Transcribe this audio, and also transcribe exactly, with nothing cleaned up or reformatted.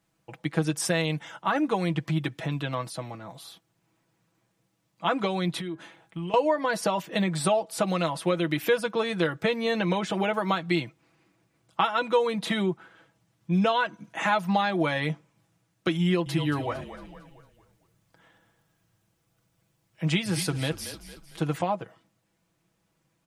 because it's saying, I'm going to be dependent on someone else. I'm going to lower myself and exalt someone else, whether it be physically, their opinion, emotional, whatever it might be. I, I'm going to not have my way, but yield to your way. And Jesus submits to the Father.